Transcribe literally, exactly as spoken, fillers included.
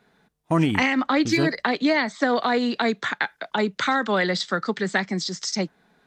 Honey? Um, I do it, it I, yeah, so I, I, I parboil it for a couple of seconds just to take